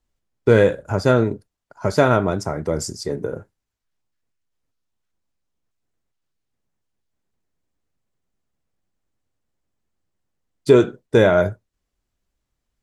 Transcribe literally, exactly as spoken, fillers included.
对，好像好像还蛮长一段时间的。就对啊，